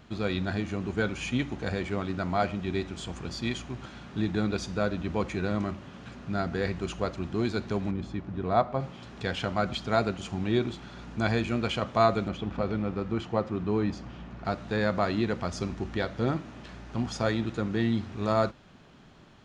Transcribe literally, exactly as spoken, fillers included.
aí na região do Velho Chico, que é a região ali da margem direita de São Francisco, ligando a cidade de Baltirama na B R duzentos e quarenta e dois até o município de Lapa, que é a chamada Estrada dos Romeiros. Na região da Chapada, nós estamos fazendo a da duzentos e quarenta e dois até a Bahia, passando por Piatã. Estamos saindo também lá